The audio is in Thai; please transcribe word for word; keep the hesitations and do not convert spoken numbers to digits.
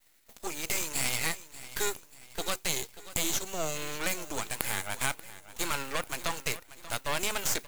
พูดอย่างนี้ได้ยังไงฮะคือปกติไอ้ชั่วโมงเร่งด่วนต่างหากนะครับที่มันรถมันต้องติดแต่ตอนนี้มันสิบ